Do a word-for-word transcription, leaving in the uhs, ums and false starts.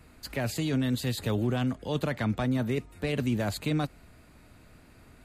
castellonenses que auguran otra campaña de pérdidas. ¿Qué más